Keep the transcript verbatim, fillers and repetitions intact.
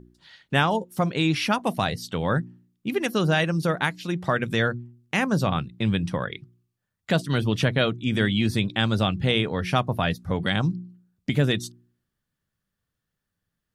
Now, from a Shopify store, even if those items are actually part of their Amazon inventory. Customers will check out either using Amazon Pay or Shopify's program because it's